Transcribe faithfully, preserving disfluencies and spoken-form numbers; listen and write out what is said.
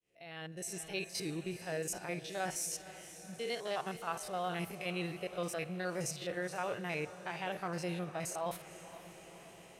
And this is take two because I just didn't lay out my thoughts well, and I think I needed to get those like nervous jitters out, and I, I had a conversation with myself.